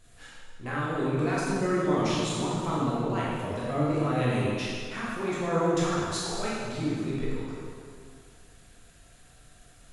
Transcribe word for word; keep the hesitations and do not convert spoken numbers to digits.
Now, in Glastonbury Marshes, one found the life of the early Iron Age, halfway to our own times, quite beautifully pickled.